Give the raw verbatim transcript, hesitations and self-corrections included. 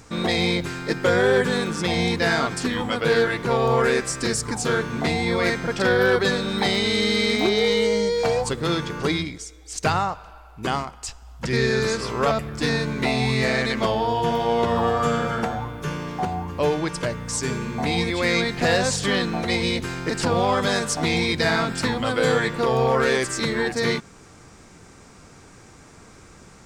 Me, it burdens me down to my very core. It's disconcerting me, you ain't perturbing me. So could you please stop not disrupting me anymore? Oh, it's vexing me, you ain't pestering me. It torments me down to my very core. It's irritating.